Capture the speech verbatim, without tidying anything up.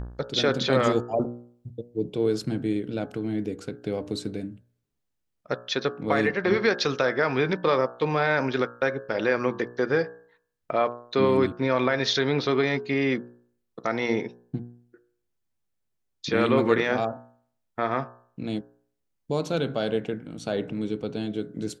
अच्छा तुरंत का अच्छा। जो हॉल, वो तो इसमें भी लैपटॉप में भी देख सकते हो आप उसी दिन। अच्छा अच्छा, वही। पायरेटेड अभी भी अच्छा चलता है क्या? मुझे नहीं पता था। अब तो मैं मुझे लगता है कि पहले हम लोग देखते थे। अब तो नहीं नहीं। इतनी ऑनलाइन स्ट्रीमिंग्स हो गई हैं कि पता नहीं। नहीं चलो मगर बढ़िया है। आ, हाँ हाँ। नहीं, बहुत सारे पायरेटेड साइट मुझे पता है जो जिस